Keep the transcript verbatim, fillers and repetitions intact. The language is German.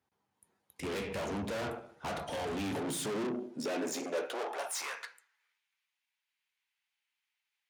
Direkt darunter hat Henri Rousseau seine Signatur platziert.